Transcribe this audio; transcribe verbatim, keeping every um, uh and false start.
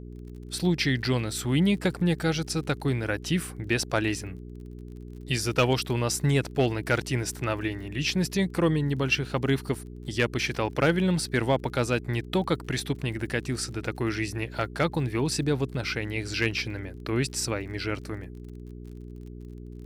В случае Джона Суини, как мне кажется, такой нарратив бесполезен. Из-за того, что у нас нет полной картины становления личности, кроме небольших обрывков, я посчитал правильным сперва показать не то, как преступник докатился до такой жизни, а как он вел себя в отношениях с женщинами, то есть своими жертвами.